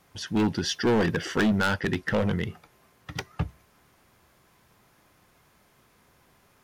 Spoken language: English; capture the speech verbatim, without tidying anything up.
will destroy the free market economy.